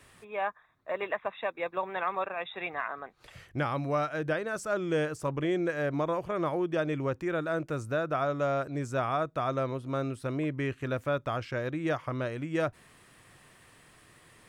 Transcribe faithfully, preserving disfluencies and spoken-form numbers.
هي للأسف شاب يبلغ من العمر عشرين عاما. نعم، ودعينا أسأل صابرين مرة أخرى، نعود يعني الوتيرة الآن تزداد على نزاعات، على ما نسميه بخلافات عشائرية حمائلية.